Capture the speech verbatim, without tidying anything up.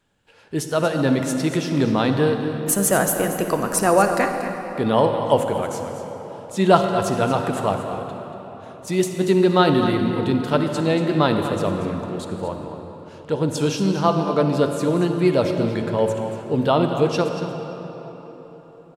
Ist aber in der mixtekischen Gemeinde San Sebastián Tecomactlahuaca genau aufgewachsen. Sie lacht, als sie danach gefragt wird. Sie ist mit dem Gemeindeleben und den traditionellen Gemeindeversammlungen groß geworden. Doch inzwischen haben Organisationen Wählerstimmen gekauft, um damit Wirtschaft